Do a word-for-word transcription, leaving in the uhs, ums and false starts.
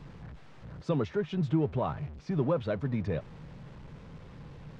Some restrictions do apply. See the website for details.